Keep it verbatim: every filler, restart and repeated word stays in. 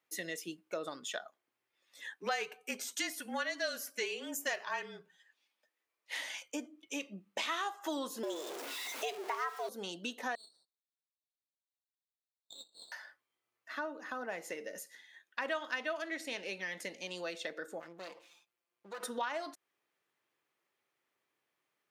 as soon as he goes on the show. Like, it's just one of those things that I'm, it, it baffles me. It baffles me because, how, how would I say this? I don't, I don't understand ignorance in any way, shape, or form, but what's wild